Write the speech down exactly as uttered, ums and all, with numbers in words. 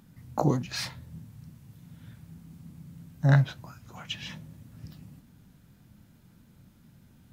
Gorgeous. Absolutely gorgeous.